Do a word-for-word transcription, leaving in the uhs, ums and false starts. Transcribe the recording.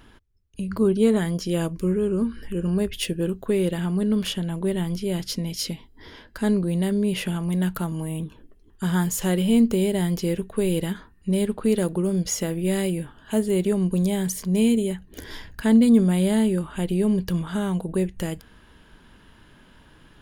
Eiguru ry'erangi ya bururu ririmu ebicu birikwera hamwe n'omushana gw'erangi ya kinekye kandi gwine amaisho hamwe n'akamwenyu. Ahansi hariho ente y'erangi erikwera n'erikwiragura omu bisya byayo haza eri omu bunyaatsi nerya kandi enyima yaayo hariyo omuti muhango gw'ebitaagi.